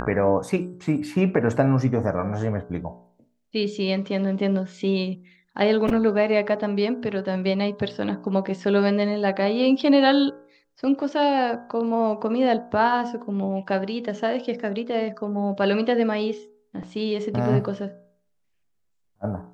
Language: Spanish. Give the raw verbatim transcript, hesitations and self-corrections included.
Pero sí, sí, sí, pero están en un sitio cerrado, no sé si me explico. Sí, sí, entiendo, entiendo. Sí, hay algunos lugares acá también, pero también hay personas como que solo venden en la calle. En general son cosas como comida al paso, como cabrita, ¿sabes qué es cabrita? Es como palomitas de maíz, así, ese tipo de Mm, cosas. anda.